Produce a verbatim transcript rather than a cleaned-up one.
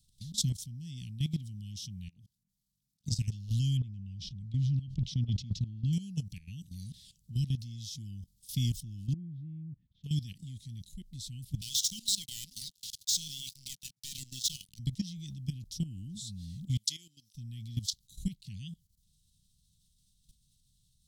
So for me, a negative emotion now is a learning emotion. It gives you an opportunity to learn about yeah. what it is you're fearful of losing, so that you can equip yourself with those tools again, yeah. so that you can get that better result. And because you get the better tools, mm. you deal with the negatives quicker